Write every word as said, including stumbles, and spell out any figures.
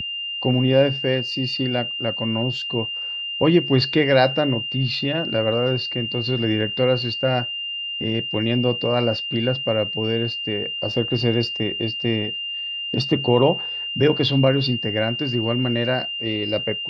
Comunidad de Fe, sí, sí, la, la conozco. Oye, pues qué grata noticia. La verdad es que entonces la directora se está eh, poniendo todas las pilas para poder este, hacer crecer este, este, este coro. Veo que son varios integrantes. De igual manera, eh, la